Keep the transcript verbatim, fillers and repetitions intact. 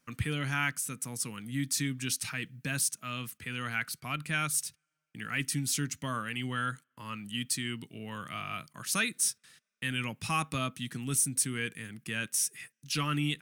on Paleo Hacks. That's also on YouTube. Just type Best of Paleo Hacks Podcast in your iTunes search bar or anywhere on YouTube or uh, our site, and it'll pop up. You can listen to it and get Johnny